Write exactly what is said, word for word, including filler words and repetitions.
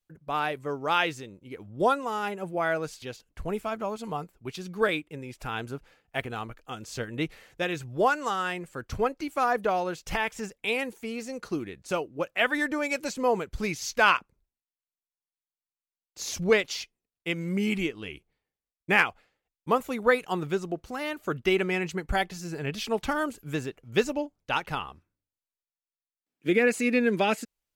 by Verizon. You get one line of wireless, just twenty-five dollars a month, which is great in these times of economic uncertainty. That is one line for twenty-five dollars, taxes and fees included. So whatever you're doing at this moment, please stop. Switch immediately. Now, monthly rate on the Visible plan for data management practices and additional terms, visit visible dot com. If you got a seat in Envase